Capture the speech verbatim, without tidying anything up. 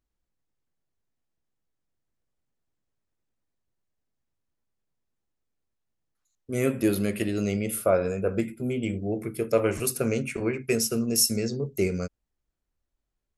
Meu Deus, meu querido, nem me fale, né? Ainda bem que tu me ligou, porque eu estava justamente hoje pensando nesse mesmo tema.